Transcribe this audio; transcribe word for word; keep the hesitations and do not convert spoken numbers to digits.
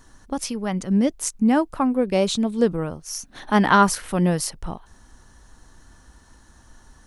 But he went amidst no congregation of liberals, and asked for no support.